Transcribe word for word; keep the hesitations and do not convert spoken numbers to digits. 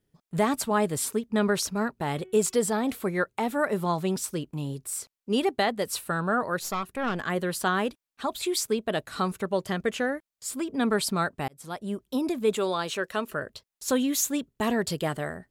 That's why the Sleep Number Smart Bed is designed for your ever-evolving sleep needs. Need a bed that's firmer or softer on either side? Helps you sleep at a comfortable temperature? Sleep Number Smart Beds let you individualize your comfort, so you sleep better together.